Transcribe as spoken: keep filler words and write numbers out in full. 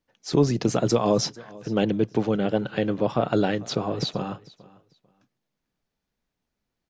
So sieht es also aus, wenn meine Mitbewohnerin eine Woche allein zu Haus war.